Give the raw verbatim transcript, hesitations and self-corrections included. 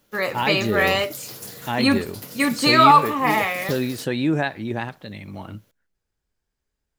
favorite. I do. I you, do. You do. So you, okay. So you, so you have you have to name one.